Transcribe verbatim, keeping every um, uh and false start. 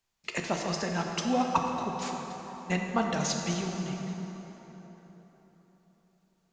Etwas aus der Natur abkupfern, nennt man das Bionik.